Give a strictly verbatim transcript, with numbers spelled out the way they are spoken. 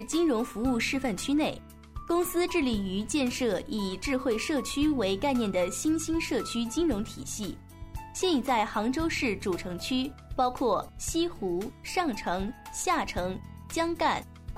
金融服务示范区内，公司致力于建设以智慧社区为概念的新兴社区金融体系。现已在杭州市主城区，包括西湖、上城、下城、江干、